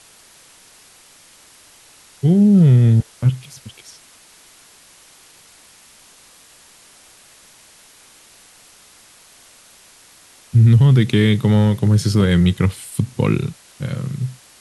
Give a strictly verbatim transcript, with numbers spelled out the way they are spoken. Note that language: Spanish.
Uh, parques, parques. No, ¿de qué? ¿Cómo, cómo es eso de microfútbol? Em,